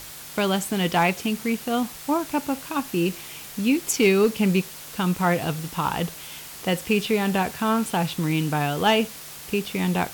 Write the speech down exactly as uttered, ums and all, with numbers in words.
For less than a dive tank refill or a cup of coffee, you too can become part of the pod. That's patreon.com slash marinebiolife, patreon.com